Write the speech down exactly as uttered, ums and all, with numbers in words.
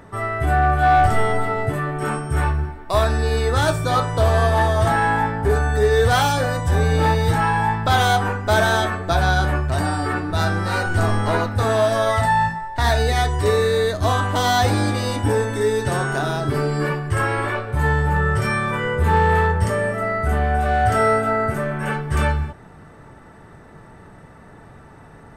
鬼は外、福は内、パラパラパラパラマネの音、早くお入り福の神。